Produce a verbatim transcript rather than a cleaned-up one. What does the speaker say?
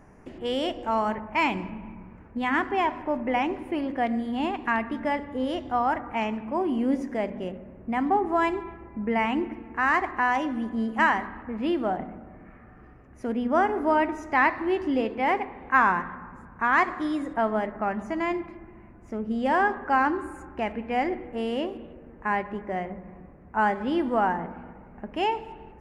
ए और एन। यहाँ पे आपको ब्लैंक फिल करनी है आर्टिकल ए और एन को यूज़ करके। Number one, blank are I V E R, river. So river word start with letter R. R is our consonant. So here comes capital A article, a river. Okay.